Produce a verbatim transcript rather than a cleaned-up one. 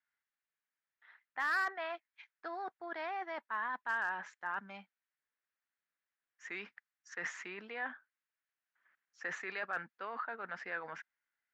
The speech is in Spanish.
Dame tu puré de papas, dame. Sí, Cecilia. Cecilia Pantoja, conocida como